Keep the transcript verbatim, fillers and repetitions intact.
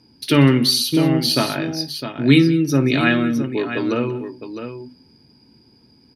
Storms small size, winds on the island were below.